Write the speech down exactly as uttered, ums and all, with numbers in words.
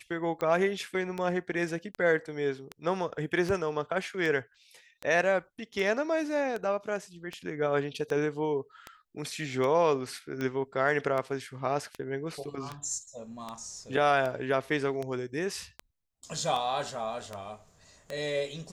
pegou o carro e a gente foi numa represa aqui perto mesmo. Não, uma represa não, uma cachoeira. Era pequena, mas é, dava pra se divertir legal. A gente até levou uns tijolos, levou carne pra fazer churrasco, foi bem Pô, gostoso. massa, massa. Já, já fez algum rolê desse? Já, já, já. É,